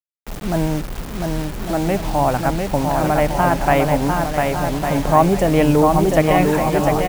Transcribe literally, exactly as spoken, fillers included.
มันมันมันไม่พอหรอกครับผมทำอะไรพลาดไปผมพลาดไปผมพร้อมที่จะเรียนรู้พร้อมที่จะแก้ไข